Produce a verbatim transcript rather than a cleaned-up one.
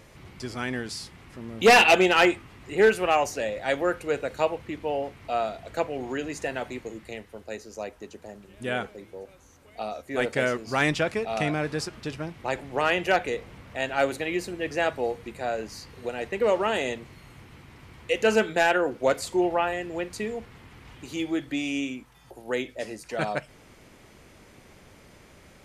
designers from. A yeah, I mean, I here's what I'll say. I worked with a couple people, uh, a couple really standout people who came from places like DigiPen. And yeah. People, uh, a few like uh, Ryan Juckett uh, came out of DigiPen. Like Ryan Juckett, and I was going to use him as an example because when I think about Ryan, it doesn't matter what school Ryan went to, he would be great at his job.